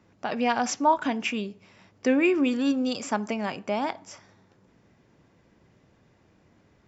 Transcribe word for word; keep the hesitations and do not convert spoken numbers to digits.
but we are a small country do we really need something like that